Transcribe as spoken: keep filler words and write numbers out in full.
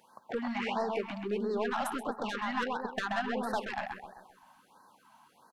كل حاجه بالملي، وانا اصلا كنت عامله كنت عامله مفاجاه.